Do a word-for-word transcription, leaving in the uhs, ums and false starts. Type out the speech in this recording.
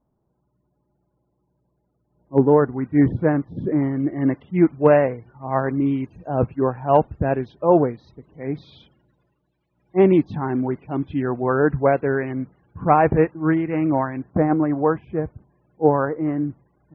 Oh Lord, we do sense in an acute way our need of Your help. That is always the case. Anytime we come to Your Word, whether in private reading or in family worship or in